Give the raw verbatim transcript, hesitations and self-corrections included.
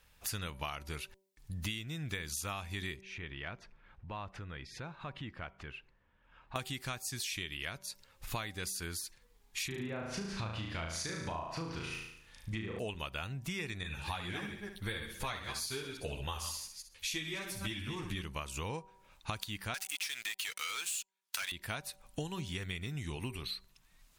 batını vardır. Dinin de zahiri şeriat, batını ise hakikattir. Hakikatsiz şeriat, faydasız, şeriatsız hakikatse batıldır. Biri olmadan diğerinin hayrı ve faydası olmaz. Şeriat bir nur bir vazo, hakikat içindeki öz, tarikat onu yemenin yoludur.